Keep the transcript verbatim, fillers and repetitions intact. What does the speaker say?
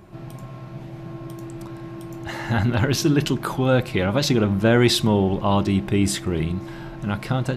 And there is a little quirk here. I've actually got a very small R D P screen, and I can't